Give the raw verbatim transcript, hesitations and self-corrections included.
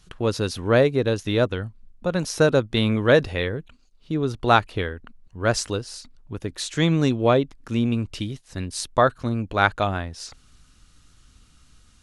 was as ragged as the other, but instead of being red-haired, he was black-haired, restless, with extremely white gleaming teeth and sparkling black eyes.